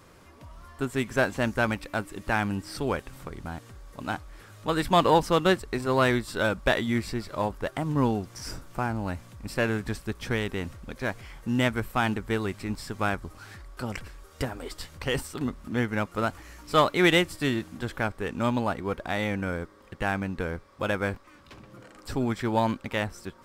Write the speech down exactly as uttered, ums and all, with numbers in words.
Does the exact same damage as a diamond sword for you, mate. On that. What this mod also does is allows uh, better usage of the emeralds, finally, instead of just the trade-in, which I never find a village in survival. God damn it. Okay, so moving on for that. So here it is to just craft it normal like you would iron or a diamond or whatever tools you want, I guess, to